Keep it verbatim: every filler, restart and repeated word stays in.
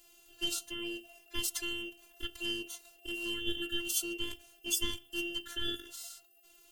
History has turned a page, and all you're gonna see that is that in the cross.